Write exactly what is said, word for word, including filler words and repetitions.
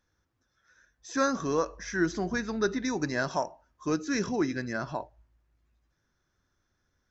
宣和是宋徽宗的第六个年号和最后一个年号。